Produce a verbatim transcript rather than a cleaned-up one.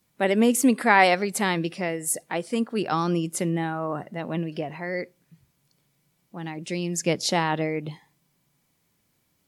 But it makes me cry every time because I think we all need to know that when we get hurt, when our dreams get shattered,